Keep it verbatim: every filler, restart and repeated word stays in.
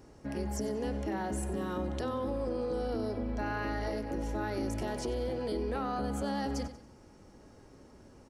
It's in the past now, don't look back. The fire's catching and all that's left to